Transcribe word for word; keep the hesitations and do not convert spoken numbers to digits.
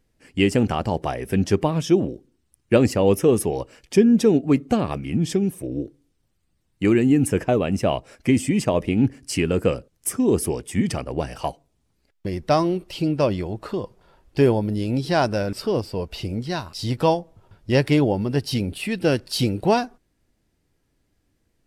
也将达到百分之八十五，让小厕所真正为大民生服务。有人因此开玩笑，给徐小平起了个厕所局长的外号。每当听到游客对我们宁夏的厕所评价极高，也给我们的景区的景观